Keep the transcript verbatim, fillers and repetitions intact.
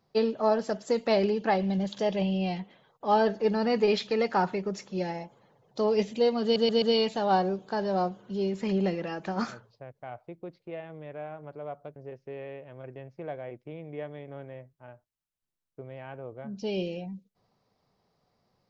और सबसे पहली प्राइम मिनिस्टर रही हैं और इन्होंने देश के लिए काफी कुछ किया है। तो इसलिए मुझे ये सवाल का जवाब ये सही लग रहा था। अच्छा, काफी कुछ किया है। मेरा मतलब आपका जैसे इमरजेंसी लगाई थी इंडिया में इन्होंने, हाँ, तुम्हें याद होगा। जी।